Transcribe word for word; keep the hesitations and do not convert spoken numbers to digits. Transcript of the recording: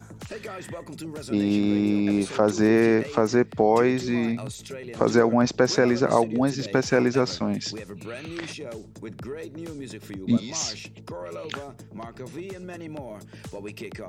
e fazer, fazer pós e fazer alguma especializa, algumas especializações. Isso.